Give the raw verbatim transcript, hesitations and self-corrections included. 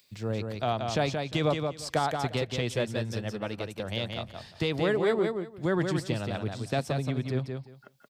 Drake. Drake. Um, um, should I, should I give, up, give up Scott, Scott to get, to get Chase Edmonds, Edmonds and everybody gets their handcuff? Dave, where, where, where, where, where would you stand on that? Would you, is that something you would do?